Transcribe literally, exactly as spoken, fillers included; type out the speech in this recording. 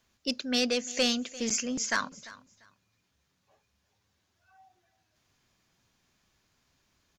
It made a faint whistling sound.